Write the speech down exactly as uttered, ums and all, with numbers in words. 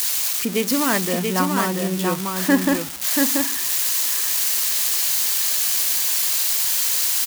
Pideci vardı. Pideci lahmacuncu. Vardı. Lahmacuncu.